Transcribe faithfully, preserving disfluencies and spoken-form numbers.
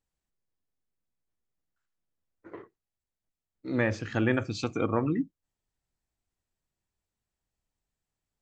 ماشي، خلينا في الشاطئ الرملي.